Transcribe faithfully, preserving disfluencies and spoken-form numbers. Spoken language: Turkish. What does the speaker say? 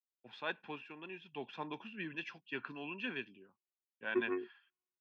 Ofsayt pozisyonlarının yüzde doksan dokuz birbirine çok yakın olunca veriliyor. Hı Yani hı.